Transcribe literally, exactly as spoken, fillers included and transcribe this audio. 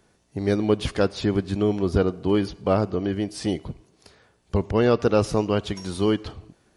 Emenda modificativa de número zero dois barra dois mil e vinte e cinco. Propõe a alteração do artigo dezoito